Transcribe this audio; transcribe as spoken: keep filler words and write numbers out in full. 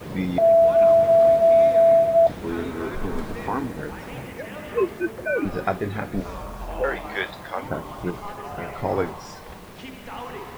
the the farm there. I've been having very good contact with my colleagues